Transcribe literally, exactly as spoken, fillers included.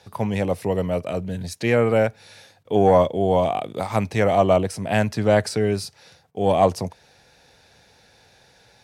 kommer hela frågan med att administrera det och, och hantera alla liksom anti-vaxxers och allt som